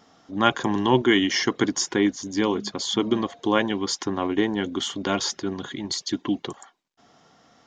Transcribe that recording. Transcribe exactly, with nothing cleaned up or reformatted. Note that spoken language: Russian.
Однако многое еще предстоит сделать, особенно в плане восстановления государственных институтов.